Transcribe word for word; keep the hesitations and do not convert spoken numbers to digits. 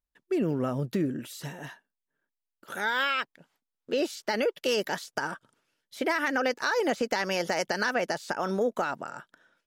Minulla on tylsää. Kaak, mistä nyt kiikastaa? Sinähän olet aina sitä mieltä, että navetassa on mukavaa.